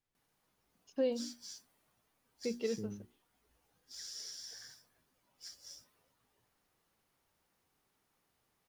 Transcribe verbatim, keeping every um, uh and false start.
Sí, ¿qué quieres hacer? Sí.